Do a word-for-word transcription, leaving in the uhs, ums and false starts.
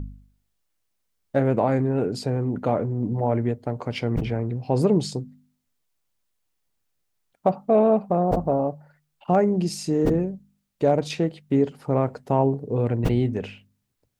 Evet, aynı senin ga- mağlubiyetten kaçamayacağın gibi. Hazır mısın? Ha ha ha ha. Hangisi gerçek bir fraktal örneğidir?